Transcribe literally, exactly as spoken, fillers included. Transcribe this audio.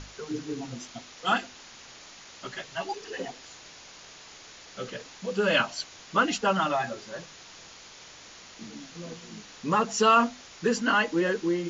which we want to know, right? Okay, now what do they ask? Okay, what do they ask? Manishtana alayla zeh. Matzah, this night we, we